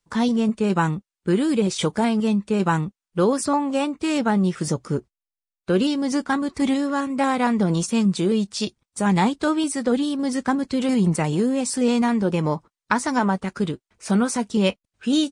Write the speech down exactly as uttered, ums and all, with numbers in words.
回限定版、ブルーレイ初回限定版、ローソン限定版に付属。ドリームズカムトゥルーワンダーランドにせんじゅういち、ザ・ナイト・ウィズ・ドリームズ・カムトゥルー・イン・ザ・ユーエスエー 何度でも、朝がまた来る、その先へ、フィー